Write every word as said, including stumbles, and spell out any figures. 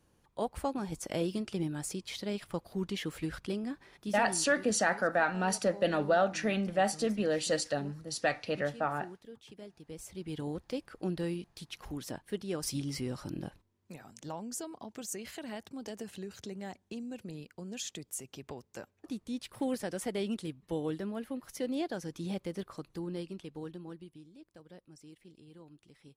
Angefangen hat es eigentlich mit einem Sitzstreik von kurdischen Flüchtlingen. That circus acrobat must have been a well-trained vestibular system, the Spectator thought. Die bessere Beratung und auch Deutschkurse für die Asylsuchenden. Ja, und langsam aber sicher hat man den Flüchtlingen immer mehr Unterstützung geboten. Die Deutschkurse, das hat eigentlich bald einmal funktioniert. Also die hat der Kanton eigentlich bald einmal bewilligt, aber da hat man sehr viele Ehrenamtliche